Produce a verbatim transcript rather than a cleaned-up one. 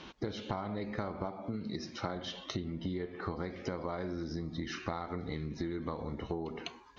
Das Sparnecker Wappen ist falsch tingiert, korrekterweise sind die Sparen in Silber und Rot.